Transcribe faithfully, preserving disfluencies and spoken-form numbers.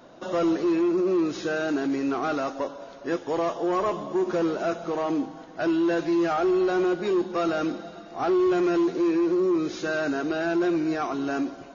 خلق الإنسان من علق اقرأ وربك الأكرم الذي علم بالقلم علم الإنسان ما لم يعلم